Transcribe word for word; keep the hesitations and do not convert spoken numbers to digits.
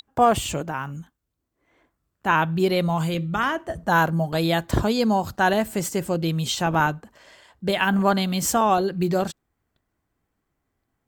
پاش شدن. تعبیر ماه بد در موقعیت‌های مختلف استفاده می شود. به عنوان مثال بیدار